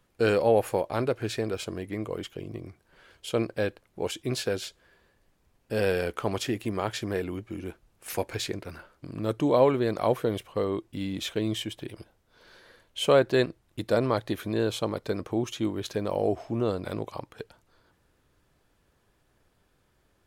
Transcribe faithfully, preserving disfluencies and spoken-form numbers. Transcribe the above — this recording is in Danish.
øh, over for andre patienter, som ikke indgår i screeningen. Sådan at vores indsats øh, kommer til at give maksimal udbytte for patienterne. Når du afleverer en afføringsprøve i screeningssystemet, så er den i Danmark defineret som, at den er positiv, hvis den er over hundrede nanogram per.